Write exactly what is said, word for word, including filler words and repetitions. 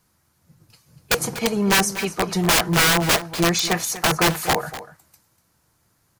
It's a pity most people do not know what gearshifts are good for.